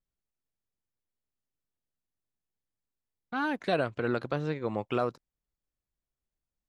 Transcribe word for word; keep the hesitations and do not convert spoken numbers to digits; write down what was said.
Ah, claro, pero lo que pasa es que como Cloud